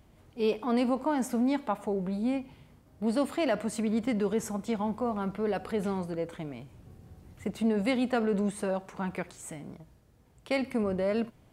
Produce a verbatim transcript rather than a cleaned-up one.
Et en évoquant un souvenir parfois oublié, vous offrez la possibilité de ressentir encore un peu la présence de l'être aimé. C'est une véritable douceur pour un cœur qui saigne. Quelques modèles